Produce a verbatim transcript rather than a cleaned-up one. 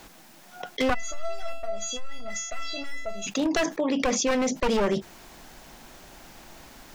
La serie apareció en las páginas de distintas publicaciones periódicas.